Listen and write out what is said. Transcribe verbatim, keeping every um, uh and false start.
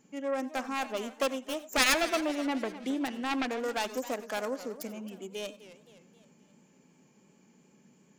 ಇರುವಂತಹ ರೈತರಿಗೆ ಸಾಲದ ಮೇಲಿನ ಬಡ್ಡಿ ಮನ್ನಾ ಮಾಡಲು ರಾಜ್ಯ ಸರ್ಕಾರವು ಸೂಚನೆ ನೀಡಿದೆ.